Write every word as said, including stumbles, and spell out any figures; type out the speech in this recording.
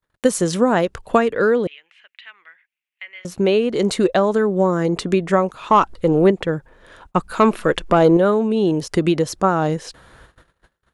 This is ripe quite early in September and is made into elder wine to be drunk hot in winter, a comfort by no means to be despised.